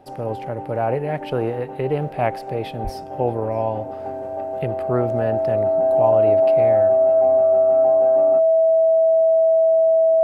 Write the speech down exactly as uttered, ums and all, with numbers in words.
Hospitals try to put out, it actually it, it impacts patients' overall improvement and quality of care.